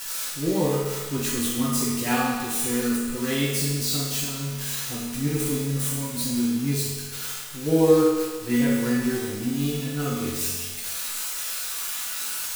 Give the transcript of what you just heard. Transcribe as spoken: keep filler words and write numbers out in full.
War, which was once a gallant affair of parades in the sunshine, of beautiful uniforms and of music, war they have rendered a mean and ugly thing.